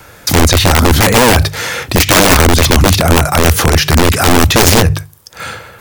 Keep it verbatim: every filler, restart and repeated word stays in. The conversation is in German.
zwanzig Jahre verärgert. Die Stücke haben sich noch nicht alle, alle vollständig amortisiert.